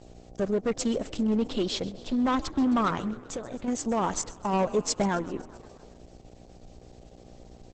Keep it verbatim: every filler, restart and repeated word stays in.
The liberty of communication cannot be mine till it has lost all its value.